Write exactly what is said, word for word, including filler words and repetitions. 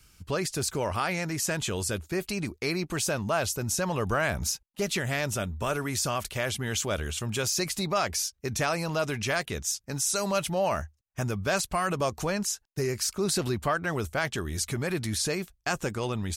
Place to score high-end essentials at fifty to eighty percent less than similar brands. Get your hands on buttery soft cashmere sweaters from just sixty bucks, Italian leather jackets, and so much more. And the best part about Quince, they exclusively partner with factories committed to safe, ethical, and